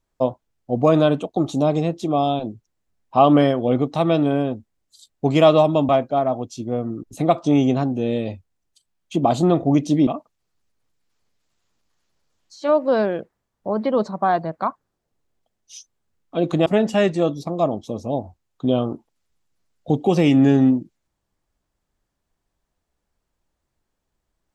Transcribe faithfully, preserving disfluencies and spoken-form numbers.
어, 어버이날이 조금 지나긴 했지만 다음에 월급 타면은 고기라도 한번 말까라고 지금 생각 중이긴 한데 혹시 맛있는 고깃집이 있나? 지역을 어디로 잡아야 될까? 아니 그냥 프랜차이즈여도 상관없어서 그냥 곳곳에 있는